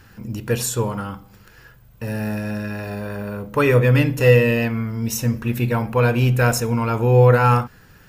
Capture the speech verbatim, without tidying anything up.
di persona. Eh, poi ovviamente mi semplifica un po' la vita se uno lavora,